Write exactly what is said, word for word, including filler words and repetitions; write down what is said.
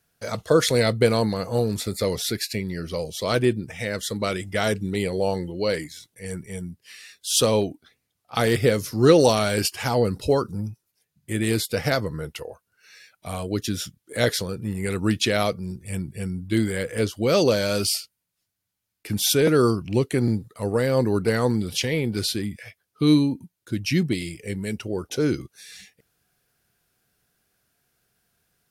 I personally, I've been on my own since I was sixteen years old. So I didn't have somebody guiding me along the ways. And, and so I have realized how important it is to have a mentor, uh, which is excellent. And you got to reach out and, and, and do that, as well as consider looking around or down the chain to see who could you be a mentor to.